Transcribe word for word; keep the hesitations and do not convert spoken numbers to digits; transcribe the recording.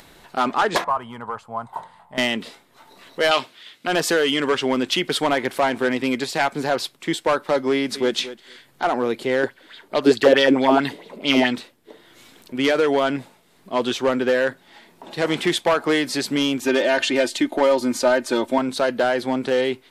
Um, I just bought a universal one, and, well, not necessarily a universal one, the cheapest one I could find for anything. It just happens to have two spark plug leads, which I don't really care. I'll just dead end one, and the other one I'll just run to there. Having two spark leads just means that it actually has two coils inside, so if one side dies one day,